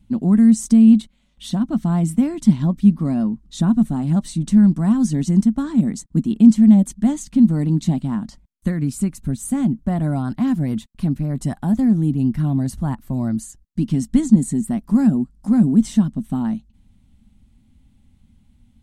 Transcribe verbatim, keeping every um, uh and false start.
orders stage, Shopify's there to help you grow. Shopify helps you turn browsers into buyers with the internet's best converting checkout. thirty-six percent better on average compared to other leading commerce platforms. Because businesses that grow, grow with Shopify.